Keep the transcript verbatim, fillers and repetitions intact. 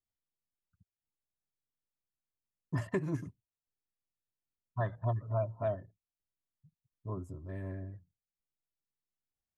はい、はい、はい、はい。そうですよね。